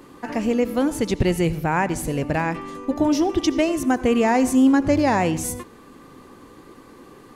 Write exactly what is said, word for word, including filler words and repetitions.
A relevância de preservar e celebrar o conjunto de bens materiais e imateriais,